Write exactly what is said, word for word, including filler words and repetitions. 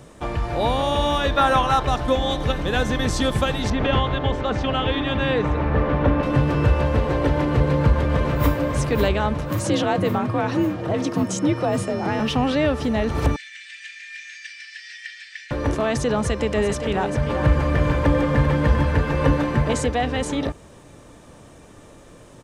Oh, et ben alors là par contre, mesdames et messieurs, Fanny Gibert en démonstration, la réunionnaise. C'est que de la grimpe. Si je rate, et ben quoi, la vie continue quoi, ça va rien changer au final. Faut rester dans cet état d'esprit là. Et c'est pas facile.